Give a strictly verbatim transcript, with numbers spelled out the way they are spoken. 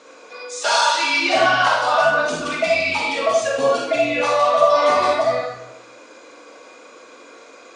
Salía cuando nuestro niño se volvió.